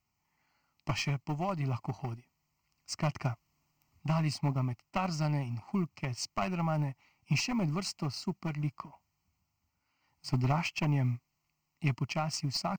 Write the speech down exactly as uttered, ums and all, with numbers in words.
Pa še po vodi lahko hodi. Skratka, dali smo ga med Tarzane in Hulke, Spidermane in še med vrsto superlikov. Z odraščanjem je počasi vsak